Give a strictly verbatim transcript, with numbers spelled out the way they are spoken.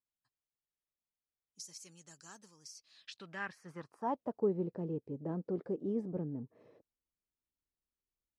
И совсем не догадывалась, что дар созерцать такое великолепие дан только избранным.